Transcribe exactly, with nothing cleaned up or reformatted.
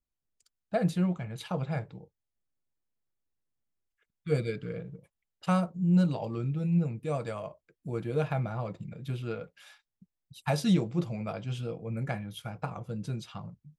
但其实我感觉差不太多。对对对对，他那老伦敦那种调调，我觉得还蛮好听的，就是还是有不同的，就是我能感觉出来，大部分正常